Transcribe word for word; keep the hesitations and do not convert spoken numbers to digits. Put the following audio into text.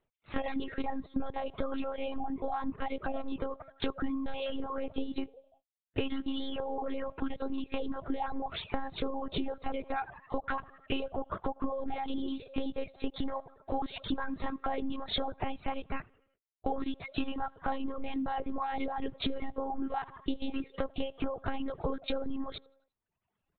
さらにフランスの大統領レーモン・ポワンパレからにど、叙勲の栄誉を得ている。ベルギー王レオポルドにせいのグランオフィサー賞を授与されたほか、英国国王メアリー・イーステイ列席の公式晩餐会にも招待された。王立地理学会のメンバーでもあるアルチューラ・ボームは、イギリス時計協会の校長にも